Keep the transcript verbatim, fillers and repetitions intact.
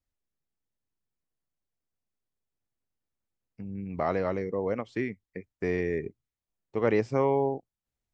Mm, vale, vale, bro. Bueno, sí. Este, tocaría eso.